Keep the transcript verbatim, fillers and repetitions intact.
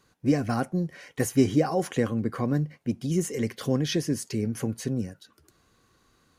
Wir erwarten, dass wir hier Aufklärung bekommen, wie dieses elektronische System funktioniert.